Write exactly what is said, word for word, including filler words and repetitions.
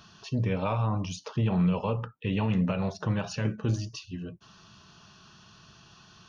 C'est une des rares industries en Europe ayant une balance commerciale positive.